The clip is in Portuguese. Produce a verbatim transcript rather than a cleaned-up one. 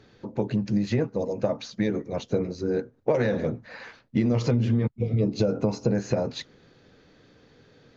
um pouco inteligente ou não está a perceber o que nós estamos a. Whatever. E nós estamos mesmo realmente já tão estressados